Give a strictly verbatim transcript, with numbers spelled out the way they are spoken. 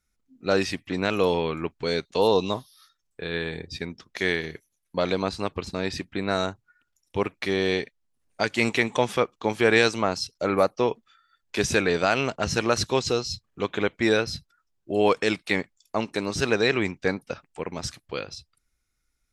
la disciplina lo, lo puede todo, ¿no? Eh, siento que vale más una persona disciplinada porque ¿a quién, quién confa- confiarías más? ¿Al vato que se le dan hacer las cosas, lo que le pidas, o el que, aunque no se le dé, lo intenta por más que puedas?